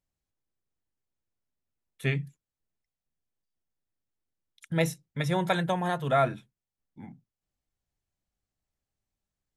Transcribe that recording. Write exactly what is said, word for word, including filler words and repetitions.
Sí. Messi, Messi es un talento más natural.